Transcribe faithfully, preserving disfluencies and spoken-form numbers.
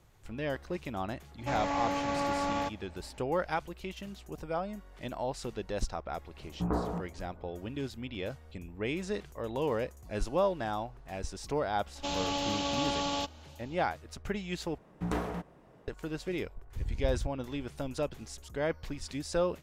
From there, clicking on it, you have options to see either the store applications with the volume and also the desktop applications. For example, Windows Media, you can raise it or lower it, as well now as the store apps for Groove Music. And yeah, it's a pretty useful for this video. If you guys want to leave a thumbs up and subscribe, please do so.